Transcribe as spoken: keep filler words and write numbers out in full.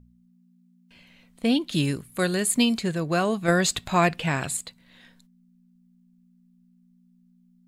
Thank you for listening to the Well Versed podcast.